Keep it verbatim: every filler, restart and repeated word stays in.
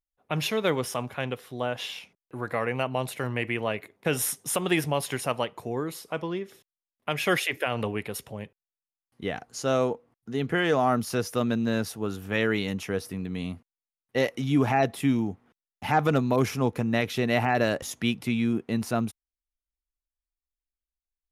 I'm sure there was some kind of flesh regarding that monster, and maybe like because some of these monsters have like cores, I believe. I'm sure she found the weakest point. Yeah, so the Imperial Arms system in this was very interesting to me. It, you had to have an emotional connection. It had to speak to you in some